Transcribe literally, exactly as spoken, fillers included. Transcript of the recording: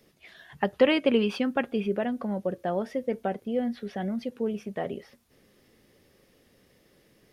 Actores de televisión participaron como portavoces del partido en sus anuncios publicitarios.